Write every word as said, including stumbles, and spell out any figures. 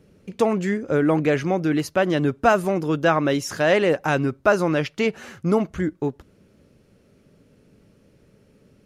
étendu euh, l'engagement de l'Espagne à ne pas vendre d'armes à Israël, à ne pas en acheter non plus au